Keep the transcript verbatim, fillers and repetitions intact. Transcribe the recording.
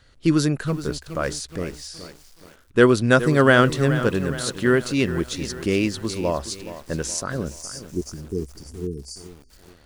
He was encompassed by space. There was nothing around him but an obscurity in which his gaze was lost, and a silence which engulfed his voice.